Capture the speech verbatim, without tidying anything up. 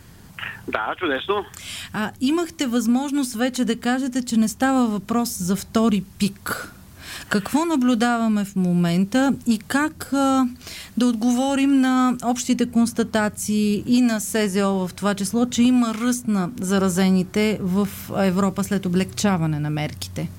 Да, чудесно. А, имахте възможност вече да кажете, че не става въпрос за втори пик. Какво наблюдаваме в момента и как а, да отговорим на общите констатации и на СЗО в това число, че има ръст на заразените в Европа след облегчаване на мерките?